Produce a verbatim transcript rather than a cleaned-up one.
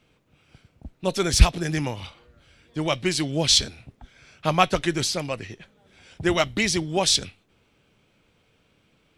Nothing is happening anymore. They were busy washing. Am I talking to somebody here? They were busy washing.